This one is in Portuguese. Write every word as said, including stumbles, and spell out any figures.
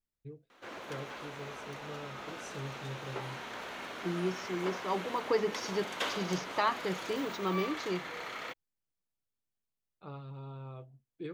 Viu? Que eu acho que talvez seja interessante, né, pra mim. Isso, isso. Alguma coisa que te, te destaque assim ultimamente? Ah, eu